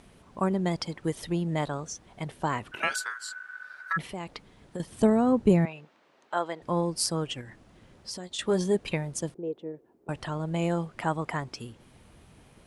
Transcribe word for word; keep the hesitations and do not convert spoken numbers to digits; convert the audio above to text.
ornamented with three medals and five crosses. In fact, the thorough bearing of an old soldier. Such was the appearance of Major Bartolomeo Cavalcanti.